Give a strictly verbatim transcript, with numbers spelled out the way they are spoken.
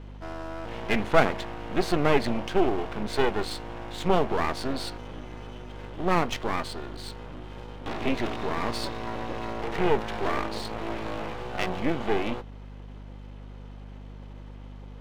In fact, this amazing tool can service small glasses, large glasses, heated glass, curved glass, and U V